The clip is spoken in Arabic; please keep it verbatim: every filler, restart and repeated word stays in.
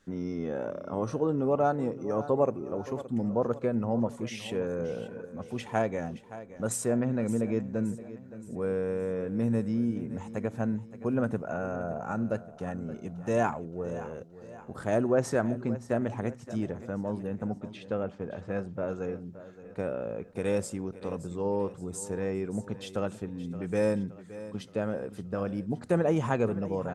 يعني آه، هو شغل النجارة يعني يعتبر لو شفته من بره كان ان هو ما فيهوش آه، ما فيهوش حاجة يعني. بس هي مهنة جميلة جدا، والمهنة دي محتاجة فن. كل ما تبقى عندك يعني إبداع و... وخيال واسع ممكن تعمل حاجات كتيرة. فاهم قصدي؟ يعني انت ممكن تشتغل في الأساس بقى زي ال- ك- الكراسي والترابيزات والسراير، وممكن تشتغل في البيبان، ممكن تعمل في الدواليب، ممكن تعمل أي حاجة بالنجارة